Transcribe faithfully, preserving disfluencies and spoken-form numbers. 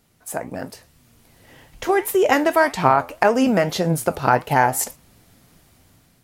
segment. Towards the end of our talk, Ellie mentions the podcast